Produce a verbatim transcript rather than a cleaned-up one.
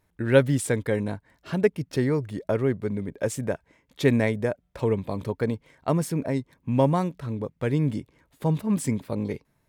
ꯔꯕꯤ ꯁꯪꯀꯔꯅ ꯍꯟꯗꯛꯀꯤ ꯆꯌꯣꯜꯒꯤ ꯑꯔꯣꯏꯕ ꯅꯨꯃꯤꯠ ꯑꯁꯤꯗ ꯆꯦꯟꯅꯥꯏꯗ ꯊꯧꯔꯝ ꯄꯥꯡꯊꯣꯛꯀꯅꯤ, ꯑꯃꯁꯨꯡ ꯑꯩ ꯃꯃꯥꯡ ꯊꯪꯕ ꯄꯔꯤꯡꯒꯤ ꯐꯝꯐꯝꯁꯤꯡ ꯐꯪꯂꯦ꯫